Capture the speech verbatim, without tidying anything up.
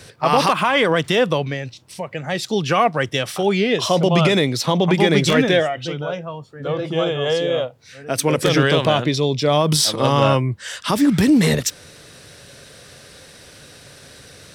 How about uh, the hire right there, though, man? Fucking high school job right there. Four years. Humble beginnings. Humble, humble beginnings, beginnings right there, actually. Big lighthouse right no there. Big lighthouse, yeah, yeah. yeah. Right That's one of Federico Papi's old jobs. Um, how have you been, man? It's